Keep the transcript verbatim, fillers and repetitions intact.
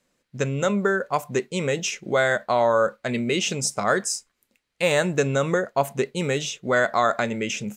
the number of the image where our animation starts and the number of the image where our animation